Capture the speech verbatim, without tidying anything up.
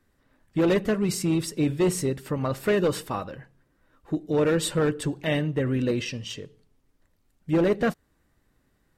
Violeta receives a visit from Alfredo's father, who orders her to end the relationship. Violeta